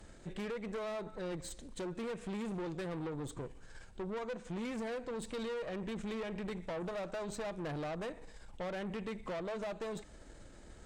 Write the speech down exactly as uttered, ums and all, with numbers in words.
कीड़े की जो चलती है फ्लीज बोलते हैं हम लोग उसको, तो वो अगर फ्लीज है तो उसके लिए एंटी फ्ली एंटी टिक पाउडर आता है, उससे आप नहला दें, और एंटी टिक कॉलर्स आते हैं